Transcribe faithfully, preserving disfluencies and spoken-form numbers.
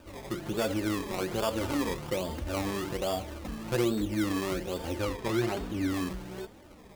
그 가지를 결합을 함으로써 병원보다 새로운 유형을 더 잘 발견할 수 있는